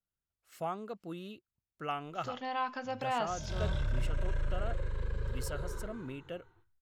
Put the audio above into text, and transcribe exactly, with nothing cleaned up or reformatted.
फाङ्गपुई प्लाङ्गः दशाधिकद्विशतोत्तरद्विसहस्रं metre